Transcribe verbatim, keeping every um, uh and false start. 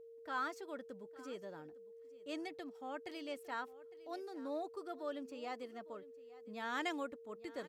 കാശ് കൊടുത്ത് ബുക്ക് ചെയ്തതാണ്. എന്നിട്ടും ഹോട്ടലിലെ സ്റ്റാഫ് ഒന്നും നോക്കുക പോലും ചെയ്യാതിരുന്നപ്പോൾ ഞാൻ അങ്ങോട്ട് പൊട്ടിത്തെറിച്ചു.